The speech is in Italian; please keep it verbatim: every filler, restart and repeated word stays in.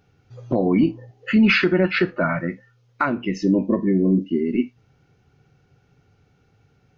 Poi finisce per accettare, anche se non proprio volentieri.